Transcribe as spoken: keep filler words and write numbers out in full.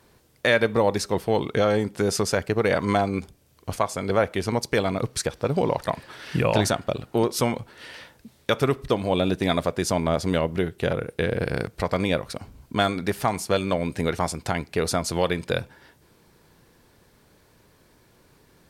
Är det bra discgolfhål? Jag är inte så säker på det, men vad fasen, det verkar ju som att spelarna uppskattade hål arton ja. till exempel. Och som, jag tar upp de hålen lite grann för att det är sådana som jag brukar eh, prata ner också. Men det fanns väl någonting och det fanns en tanke och sen så var det inte